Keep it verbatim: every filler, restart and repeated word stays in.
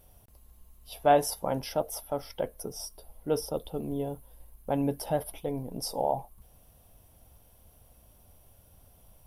Ich weiß, wo ein Schatz versteckt ist, flüsterte mir mein Mithäftling ins Ohr.